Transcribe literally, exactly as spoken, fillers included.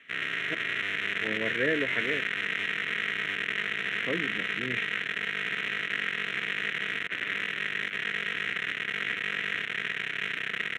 ووريها له حاجات. طيب ماشي.